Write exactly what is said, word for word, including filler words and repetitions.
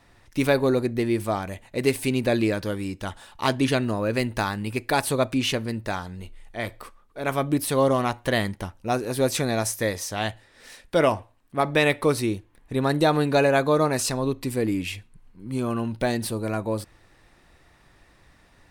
ti fai quello che devi fare ed è finita lì la tua vita. A diciannove, venti anni, che cazzo capisci a venti anni? Ecco, era Fabrizio Corona a trenta, la, la situazione è la stessa, eh. Però va bene così, rimandiamo in galera Corona e siamo tutti felici. Io non penso che la cosa